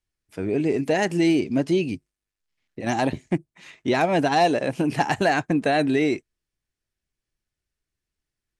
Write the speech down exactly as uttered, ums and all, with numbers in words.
فبيقول لي انت قاعد ليه ما تيجي؟ يعني عارف. يا عم تعالى. تعالى يا عم، انت قاعد ليه؟